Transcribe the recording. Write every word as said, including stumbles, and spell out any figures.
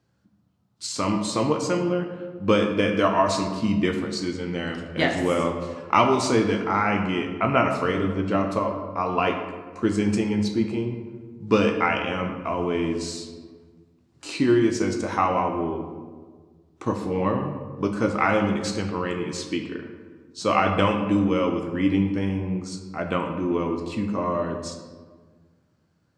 some somewhat similar, but that there are some key differences in there yes. as well. I will say that I get, I'm not afraid of the job talk. I like presenting and speaking, but I am always curious as to how I will perform because I am an extemporaneous speaker. So I don't do well with reading things. I don't do well with cue cards.